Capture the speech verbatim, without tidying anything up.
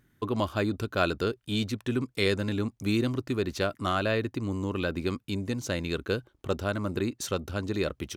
ലോകമഹായുദ്ധകാലത്ത് ഈജിപ്തിലും ഏദനിലും വീരമൃത്യു വരിച്ച നാലായിരത്തി മുന്നൂറിലധികം ഇന്ത്യൻ സൈനികർക്ക് പ്രധാനമന്ത്രി ശ്രദ്ധാഞ്ജലി അർപ്പിച്ചു.